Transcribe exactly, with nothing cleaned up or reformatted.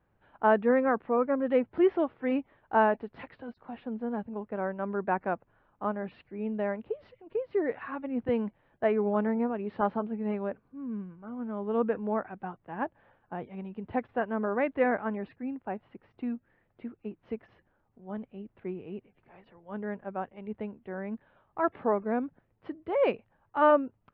uh, during our program today, please feel free uh, to text those questions in. I think we'll get our number back up on our screen there. In case, in case you have anything that you're wondering about, you saw something today and went, hmm, I want to know a little bit more about that. Uh, and you can text that number right there on your screen, five six two, two eight six, one eight three eight, if you guys are wondering about anything during our program today. Um,